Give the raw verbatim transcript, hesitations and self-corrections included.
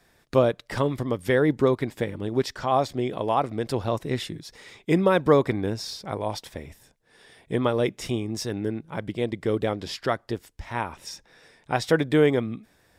but come from a very broken family, which caused me a lot of mental health issues. In my brokenness, I lost faith in my late teens, and then I began to go down destructive paths. I started doing a